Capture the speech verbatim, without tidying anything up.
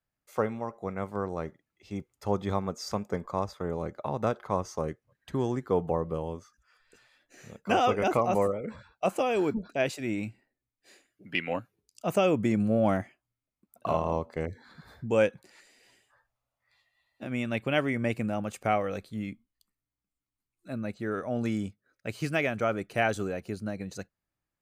framework whenever like he told you how much something costs, where you're like, oh, that costs like two Alico barbells. That costs no, like a I, combo, I, right? I thought it would actually be more. I thought it would be more. Oh, um, okay. But I mean, like whenever you're making that much power, like you, and like you're only like he's not gonna drive it casually. Like he's not gonna just like